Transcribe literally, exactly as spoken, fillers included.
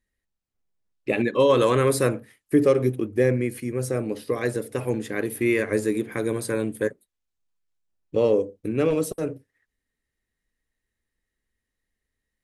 يعني اه لو انا مثلا في تارجت قدامي، في مثلا مشروع عايز افتحه، مش عارف ايه، عايز اجيب حاجه مثلا ف اه انما مثلا